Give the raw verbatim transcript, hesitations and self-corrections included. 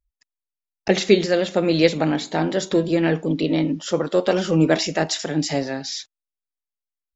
Els fills de les famílies benestants estudien al continent, sobretot a les universitats franceses.